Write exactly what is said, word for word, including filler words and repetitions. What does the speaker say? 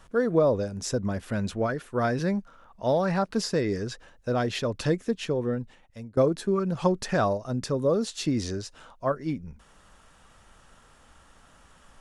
"Very well, then," said my friend's wife, rising. "All I have to say is that I shall take the children and go to an hotel until those cheeses are eaten."